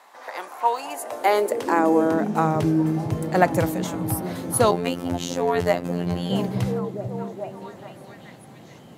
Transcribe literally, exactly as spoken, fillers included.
Employees and our um, elected officials. So making sure that we lead